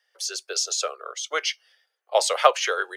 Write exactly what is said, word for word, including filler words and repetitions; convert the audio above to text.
as business owners, which also helps Sherry